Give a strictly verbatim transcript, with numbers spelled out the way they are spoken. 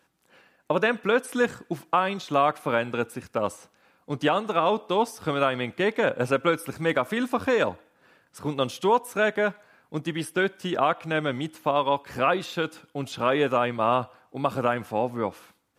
Aber dann plötzlich, auf einen Schlag, verändert sich das. Und die anderen Autos kommen einem entgegen. Es hat plötzlich mega viel Verkehr. Es kommt noch ein Sturzregen und die bis dorthin angenehmen Mitfahrer kreischen und schreien einem an und machen einem Vorwürfe.